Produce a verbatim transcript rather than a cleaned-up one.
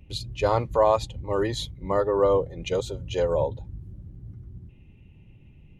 John Frost, Maurice Margarot, and Joseph Gerald.